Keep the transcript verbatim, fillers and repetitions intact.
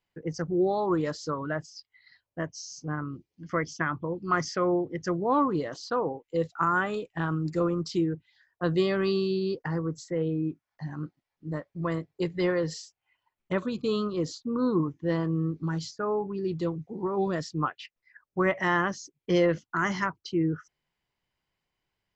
it's a warrior soul. That's that's um, for example, my soul. It's a warrior soul. If I um, go into a very, I would say um, that when if there is everything is smooth, then my soul really don't grow as much. Whereas if I have to